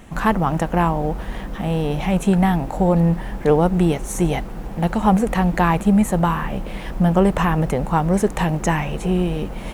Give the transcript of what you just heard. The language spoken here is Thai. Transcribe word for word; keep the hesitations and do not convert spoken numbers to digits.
คาดหวังจากเราให้ให้ที่นั่งคนหรือว่าเบียดเสียดแล้วก็ความรู้สึกทางกายที่ไม่สบายมันก็เลยพามาถึงความรู้สึกทางใจที่